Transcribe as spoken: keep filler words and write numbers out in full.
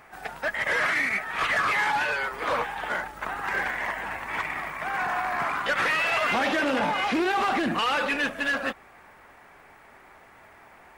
Vay canına! Şuraya bakın! Ağacın üstüne sıç...